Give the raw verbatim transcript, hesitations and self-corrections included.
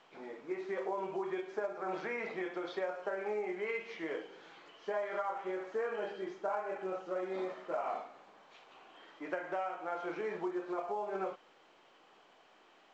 Если он будет центром жизни, то все остальные вещи, вся иерархия ценностей станет на свои места. И тогда наша жизнь будет наполнена